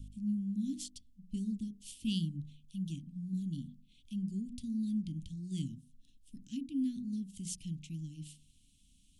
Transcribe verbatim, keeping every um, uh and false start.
and you must build up fame and get money and go to London to live, for I do not love this country life.